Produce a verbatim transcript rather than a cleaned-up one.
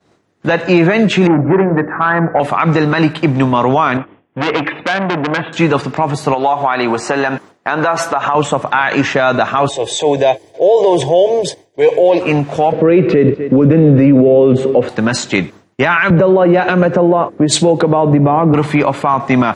that eventually during the time of Abd al-Malik ibn Marwan, they expanded the masjid of the Prophet sallallahu alaihi wasallam, and thus the house of Aisha, the house of Sauda, all those homes were all incorporated within the walls of the masjid. Ya Abdullah, Ya Amatallah, we spoke about the biography of Fatima.